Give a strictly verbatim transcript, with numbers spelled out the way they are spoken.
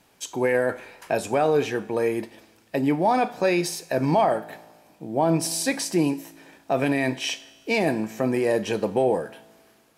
square as well as your blade, and you want to place a mark one sixteenth of an inch in from the edge of the board.